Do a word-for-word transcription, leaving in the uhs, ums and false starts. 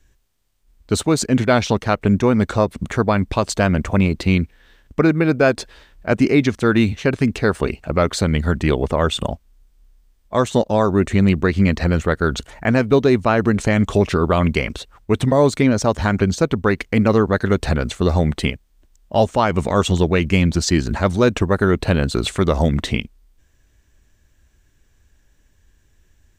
The Swiss international captain joined the club from Turbine Potsdam in twenty eighteen, but admitted that, at the age of thirty, she had to think carefully about extending her deal with Arsenal. Arsenal are routinely breaking attendance records and have built a vibrant fan culture around games, with tomorrow's game at Southampton set to break another record attendance for the home team. All five of Arsenal's away games this season have led to record attendances for the home team.